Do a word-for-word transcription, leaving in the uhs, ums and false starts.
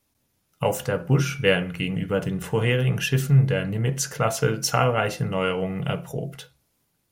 Auf der Bush werden gegenüber den vorherigen Schiffen der Nimitz-Klasse zahlreiche Neuerungen erprobt.